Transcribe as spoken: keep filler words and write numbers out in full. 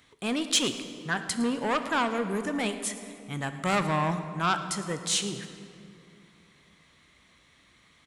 Any cheek, not to me or Prowler, we're the mates, and above all, not to the chief.